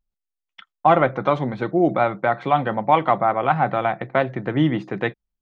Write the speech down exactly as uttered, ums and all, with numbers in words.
Arvete tasumise kuupäev peaks langema palgapäeva lähedale, et vältida viiviste tekkimist.